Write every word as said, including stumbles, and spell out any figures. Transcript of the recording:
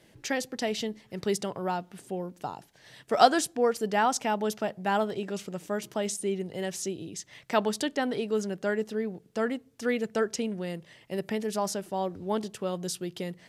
transportation, and please don't arrive before five. For other sports, the Dallas Cowboys battled the Eagles for the first place seed in the N F C East. Cowboys took down the Eagles in a thirty-three to thirteen win, and the Panthers also followed one to twelve this weekend